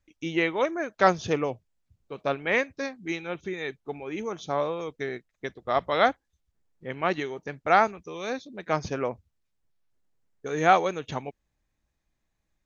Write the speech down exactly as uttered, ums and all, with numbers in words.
Y llegó y me canceló totalmente. Vino el fin, como dijo, el sábado que, que tocaba pagar. Es más, llegó temprano, todo eso, me canceló. Yo dije, ah, bueno, el chamo,